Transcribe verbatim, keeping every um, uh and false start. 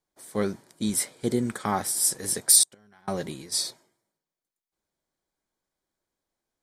for these hidden costs is externalities.